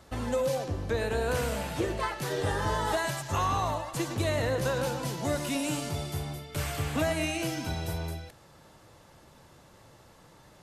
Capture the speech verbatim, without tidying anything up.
No better. You got the love that's all together, working, playing.